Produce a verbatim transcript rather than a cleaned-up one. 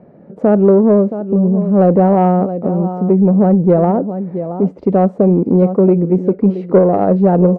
Docela dlouho hledala, co bych mohla dělat. Vystřídala jsem několik vysokých škol a žádnou